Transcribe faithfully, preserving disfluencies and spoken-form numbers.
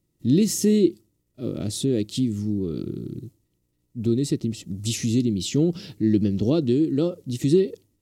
Laissez euh, à ceux à qui vous euh, donnez cette émission, diffusez l'émission, le même droit de la diffuser